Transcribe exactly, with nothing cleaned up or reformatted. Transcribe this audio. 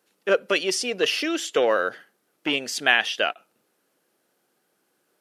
But you see the shoe store being smashed up.